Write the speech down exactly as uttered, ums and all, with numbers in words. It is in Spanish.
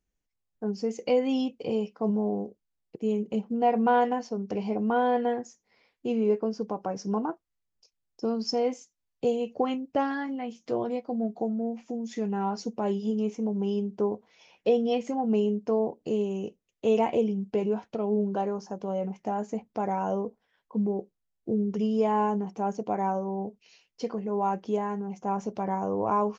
Entonces Edith es como, tien- es una hermana, son tres hermanas y vive con su papá y su mamá. Entonces, eh, cuenta en la historia como cómo funcionaba su país en ese momento. En ese momento eh, era el Imperio Austrohúngaro, o sea, todavía no estaba separado como Hungría, no estaba separado Checoslovaquia, no estaba separado